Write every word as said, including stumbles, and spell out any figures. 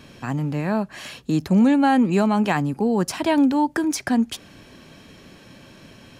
많은데요. 이 동물만 위험한 게 아니고 차량도 끔찍한 피...